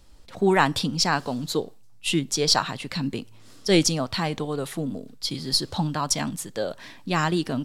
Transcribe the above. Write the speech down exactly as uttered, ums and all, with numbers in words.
忽然停下工作去接小孩去看病，这已经有太多的父母其实是碰到这样子的压力跟